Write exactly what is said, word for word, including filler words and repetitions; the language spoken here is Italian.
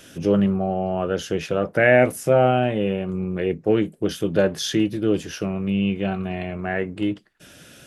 Giorni mo adesso esce la terza e, e poi questo Dead City dove ci sono Negan e Maggie